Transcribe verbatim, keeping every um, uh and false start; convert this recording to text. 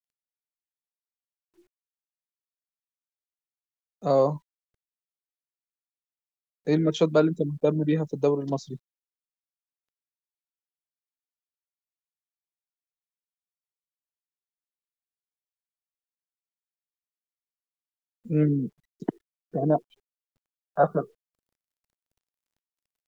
اه. ايه الماتشات بقى اللي انت مهتم بيها في الدوري المصري؟ امم يعني اخر